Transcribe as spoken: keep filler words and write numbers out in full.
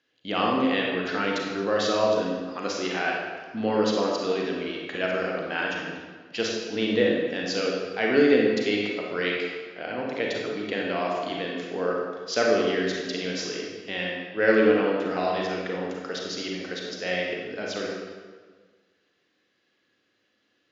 young and we're trying to prove ourselves and honestly had more responsibility than we could ever have imagined, just leaned in. And so I really didn't take a break. I don't think I took a weekend off even for several years continuously, and rarely went home for holidays. I would go home for Christmas Eve and Christmas Day, that sort of